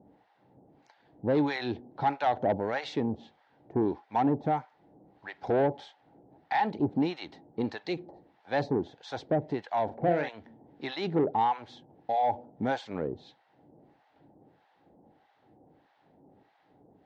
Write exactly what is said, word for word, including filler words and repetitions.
They will conduct operations to monitor, report, and, if needed, interdict vessels suspected of carrying illegal arms or mercenaries.